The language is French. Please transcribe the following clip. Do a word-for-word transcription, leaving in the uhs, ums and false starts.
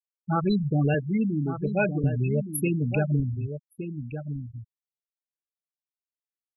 arrive dans la ville où le dragon vert fait le garnement.